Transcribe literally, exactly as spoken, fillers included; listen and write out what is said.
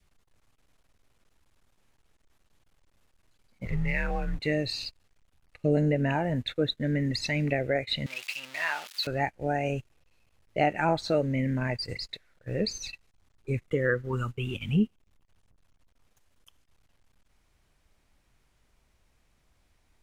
And now I'm just pulling them out and twisting them in the same direction they came out. So that way, that also minimizes the frizz, if there will be any.